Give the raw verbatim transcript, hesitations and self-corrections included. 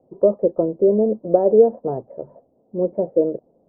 tipos que contienen varios machos, muchas hembras.